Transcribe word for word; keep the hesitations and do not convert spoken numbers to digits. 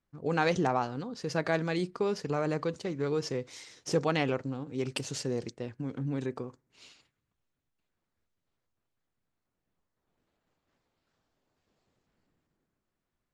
Una vez lavado, ¿no? Se saca el marisco, se lava la concha y luego se, se pone al horno y el queso se derrite. Es muy, es muy rico.